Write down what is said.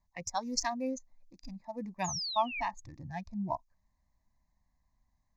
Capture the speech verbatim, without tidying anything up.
I tell you, Saunders, it can cover the ground far faster than I can walk."